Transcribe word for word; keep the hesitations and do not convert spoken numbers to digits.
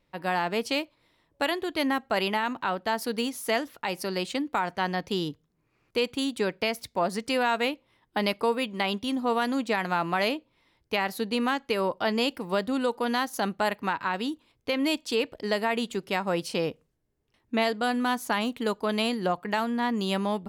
આગળ આવે છે, પરંતુ તેના પરિણામ આવતા સુધી સેલ્ફ આઇસોલેશન પાળતા નથી. તેથી જો ટેસ્ટ પોઝિટિવ આવે અને કોવિડ નાઇન્ટીન હોવાનું જાણવા મળે ત્યાર સુધીમાં તેઓ અનેક વધુ લોકોના સંપર્કમાં આવી તેમને ચેપ લગાડી ચૂક્યા હોય છે. મેલબર્નમાં સાઠ લોકોને લોકડાઉનના નિયમો